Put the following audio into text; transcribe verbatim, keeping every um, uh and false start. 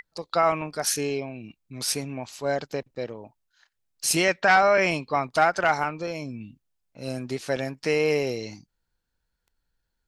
tocado nunca así un, un sismo fuerte, pero sí he estado en, cuando estaba trabajando en, en diferentes